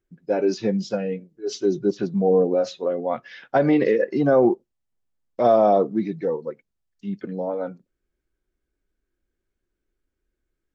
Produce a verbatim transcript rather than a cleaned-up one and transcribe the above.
that is him saying, this is this is more or less what I want. I mean, it, you know, uh, we could go like deep and long on